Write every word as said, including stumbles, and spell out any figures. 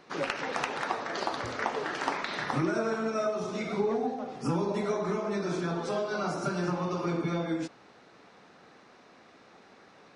W lewym narożniku zawodnik ogromnie doświadczony, na scenie zawodowej pojawił się